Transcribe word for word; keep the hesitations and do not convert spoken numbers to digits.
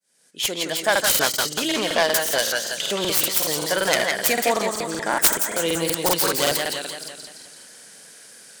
Еще недостаточно обсудили, мне кажется, почему не существует интернет. Те формы коммуникации, которые мы используем для